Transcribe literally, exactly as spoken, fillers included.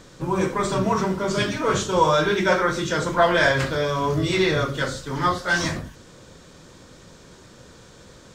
Мы просто можем констатировать, что люди, которые сейчас управляют в мире, в частности у нас в стране,